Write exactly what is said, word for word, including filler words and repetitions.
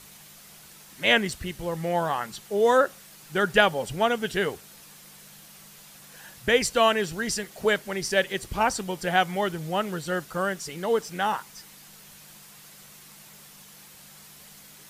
Man, these people are morons. Or they're devils. One of the two. Based on his recent quip when he said, it's possible to have more than one reserve currency. No, it's not.